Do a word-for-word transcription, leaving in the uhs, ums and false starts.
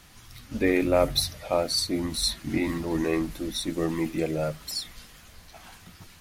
The Labs has since been renamed to Cybermedia Labs.